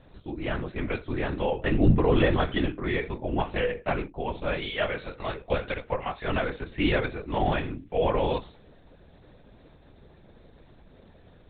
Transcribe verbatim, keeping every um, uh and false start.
estudiando, siempre estudiando. Tengo un problema aquí en el proyecto, cómo hacer tal cosa, y a veces no encuentro información, a veces sí, a veces no, en foros.